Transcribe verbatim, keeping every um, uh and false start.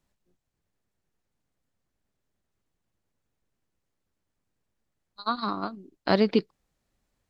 हाँ हाँ। अरे